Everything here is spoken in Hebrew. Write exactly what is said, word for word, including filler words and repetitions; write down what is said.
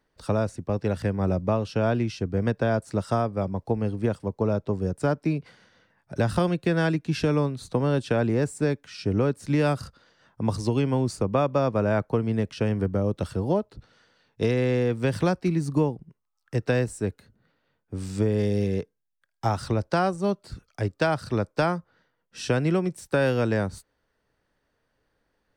בהתחלה סיפרתי לכם על הבר שהיה לי, שבאמת היה הצלחה והמקום הרוויח והכל היה טוב ויצאתי. לאחר מכן היה לי כישלון, זאת אומרת שהיה לי עסק שלא הצליח, המחזורים היו סבבה, אבל היה כל מיני קשיים ובעיות אחרות, והחלטתי לסגור את העסק. וההחלטה הזאת הייתה החלטה שאני לא מצטער עליה.